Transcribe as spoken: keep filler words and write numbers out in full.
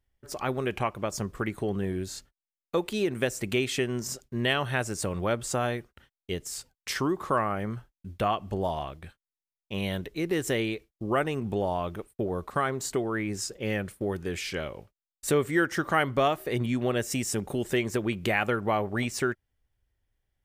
So I wanted to talk about some pretty cool news. Oki Investigations now has its own website. It's true crime dot blog. And it is a running blog for crime stories and for this show. So if you're a true crime buff and you want to see some cool things that we gathered while researching,